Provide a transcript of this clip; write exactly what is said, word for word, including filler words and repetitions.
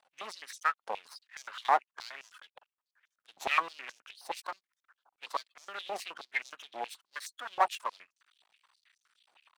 These instructors have a hard time for them. The German military system, with what only recently been introduced, was too much for them.